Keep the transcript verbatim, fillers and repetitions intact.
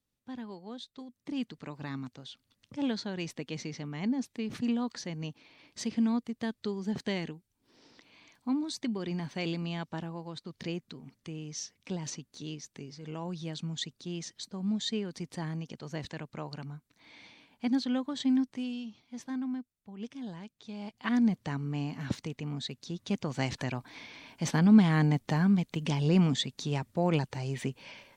παραγωγός του τρίτου προγράμματος. Καλώς ορίστε κι εσείς εμένα στη φιλόξενη συχνότητα του Δευτέρου. Όμως τι μπορεί να θέλει μια παραγωγός του τρίτου, της κλασικής, της λόγιας μουσικής στο Μουσείο Τσιτσάνι και το δεύτερο πρόγραμμα? Ένας λόγος είναι ότι αισθάνομαι πολύ καλά και άνετα με αυτή τη μουσική και το δεύτερο. Αισθάνομαι άνετα με την καλή μουσική από όλα τα είδη